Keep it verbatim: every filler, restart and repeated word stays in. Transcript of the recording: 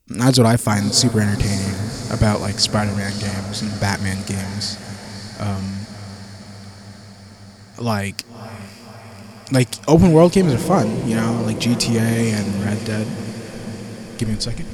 That's what I find super entertaining about like Spider-Man games and Batman games. Um, like, like open world games are fun, you know, like G T A and Red Dead. Give me a second.